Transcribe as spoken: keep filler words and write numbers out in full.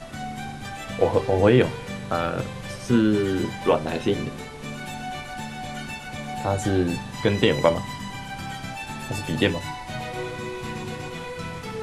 我我会有，呃，是软的还是硬的？它是跟电有关吗？它是笔电吗？